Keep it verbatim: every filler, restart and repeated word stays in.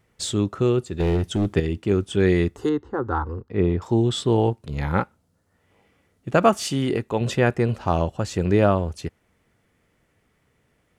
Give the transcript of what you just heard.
思考一个主题叫做体贴人的好所行。伫台北市的公车顶头发生了一